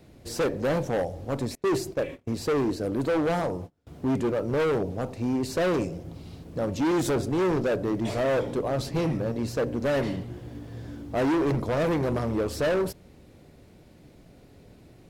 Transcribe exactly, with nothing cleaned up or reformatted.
He said, therefore, what is this that he says a little while? We do not know what he is saying. Now Jesus knew that they desired to ask him, and he said to them, are you inquiring among yourselves?